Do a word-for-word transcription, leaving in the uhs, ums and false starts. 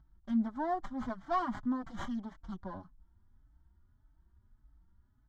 In the vault was a vast multitude of people.